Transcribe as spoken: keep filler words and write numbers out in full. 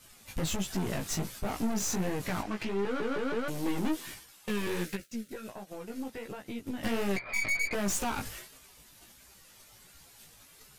Jeg synes, det er til børnenes øh, gavn og glæde. Nemme øh, værdier og rollemodeller ind øh, deres start.